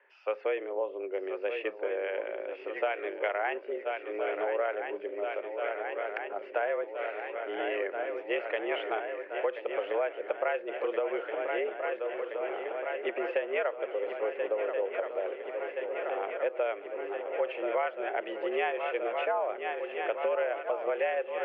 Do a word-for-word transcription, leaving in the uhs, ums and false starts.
со своими лозунгами защиты социальных гарантий. Мы на Урале будем это отстаивать. И здесь, конечно, хочется пожелать, это праздник трудовых людей и пенсионеров, которые свой трудовой долг отдали. Это очень важное объединяющее начало, которое позволяет